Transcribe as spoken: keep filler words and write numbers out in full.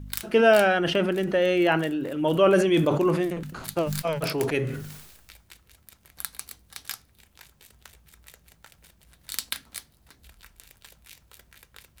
كده انا شايف ان انت ايه يعني الموضوع لازم يبقى كله فيه نقاش وكده.